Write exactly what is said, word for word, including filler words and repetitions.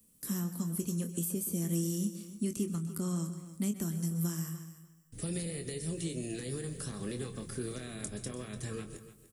ข่าวของวิทยุเอเชียเสรีอยู่ที่บางกอกในตอนหนึ่งว่าพ่อแม่ในท้องถิ่นในห้วยน้ำขาวนี่เนาะก็คือว่าพระเจ้าว่าทาง